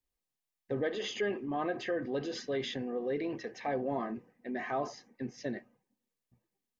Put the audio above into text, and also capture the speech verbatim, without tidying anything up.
The registrant monitored legislation relating to Taiwan in the House and Senate.